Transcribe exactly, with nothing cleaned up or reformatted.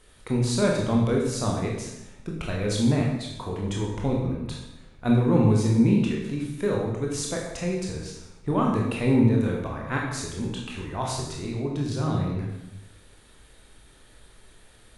Concerted on both sides, the players met according to appointment, and the room was immediately filled with spectators, who either came thither by accident, curiosity, or design.